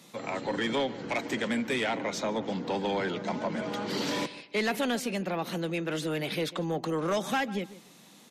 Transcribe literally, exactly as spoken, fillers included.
Ha corrido prácticamente y ha arrasado con todo el campamento. En la zona siguen trabajando miembros de O N Ges como Cruz Roja.